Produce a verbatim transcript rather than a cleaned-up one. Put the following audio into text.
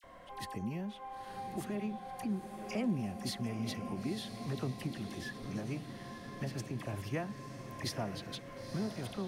της ταινίας, που φέρει την έννοια της σημερινής εκπομπής με τον τίτλο της, δηλαδή μέσα στην καρδιά της θάλασσας. Με ότι αυτό